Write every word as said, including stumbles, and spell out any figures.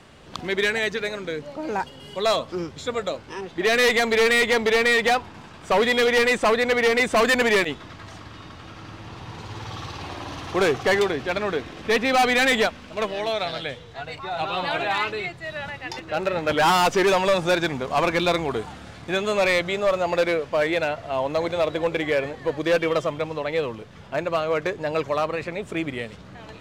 ബിരിയാണി കഴിച്ചിട്ട് എങ്ങനെയുണ്ട്? കൊള്ളാവോ? ഇഷ്ടപ്പെട്ടോ? ബിരിയാണി കഴിക്കാം, ബിരിയാണി കഴിക്കാം, ബിരിയാണി കഴിക്കാം. സൗജന്യ ബിരിയാണി, സൗജന്യ ബിരിയാണി, സൗജന്യ ബിരിയാണി. കൂട് കേക്കോട് ചേട്ടനോട്. ചേച്ചി വാ ബിരിയാണി കഴിക്കാം. നമ്മുടെ ഫോളോവർ ആണല്ലേ, കണ്ടിട്ടുണ്ടല്ലേ? ആ ശരി, നമ്മൾ സംസാരിച്ചിട്ടുണ്ട്. അവർക്ക് എല്ലാവരും കൂട്. ഇതെന്താണെന്ന് അറിയാം, എബി എന്ന് പറഞ്ഞ നമ്മുടെ ഒരു പയ്യന ഒന്നാം കുറ്റി നടത്തിക്കൊണ്ടിരിക്കുകയായിരുന്നു. ഇപ്പോൾ പുതിയതായിട്ട് ഇവിടെ സംരംഭം തുടങ്ങിയതുള്ളൂ. അതിൻ്റെ ഭാഗമായിട്ട് ഞങ്ങൾ കൊളാബറേഷനിൽ ഫ്രീ ബിരിയാണി